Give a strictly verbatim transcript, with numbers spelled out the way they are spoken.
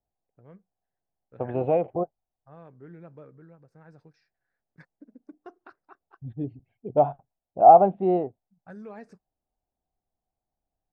تمام. طب ده فالحلو، زي الفل. اه بيقول له لا بقى- بيقول له لا بس انا عايز اخش. راح عمل فيه ايه؟ قال له عايز تخش؟